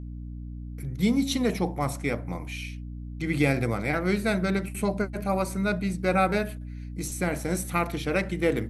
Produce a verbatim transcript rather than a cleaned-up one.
din için de çok baskı yapmamış gibi geldi bana. Yani o yüzden böyle bir sohbet havasında biz beraber isterseniz tartışarak gidelim.